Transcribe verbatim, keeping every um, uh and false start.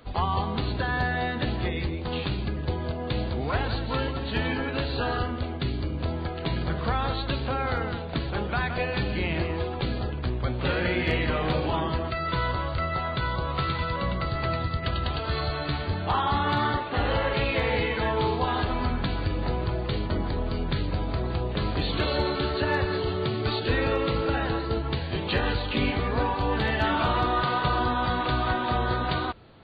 On the standard gauge, westward to the sun, across the Perth and back again, when thirty-eight oh one. On thirty-eight oh one, you stole the test, you're still the best, you just keep rolling on.